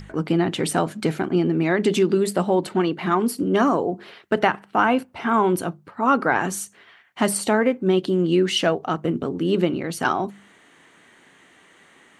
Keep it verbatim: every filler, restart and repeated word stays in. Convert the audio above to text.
looking at yourself differently in the mirror. Did you lose the whole twenty pounds? No, but that five pounds of progress has started making you show up and believe in yourself.